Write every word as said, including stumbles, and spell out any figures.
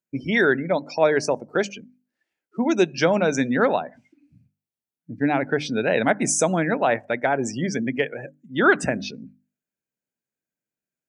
here and you don't call yourself a Christian, who are the Jonahs in your life? If you're not a Christian today, there might be someone in your life that God is using to get your attention.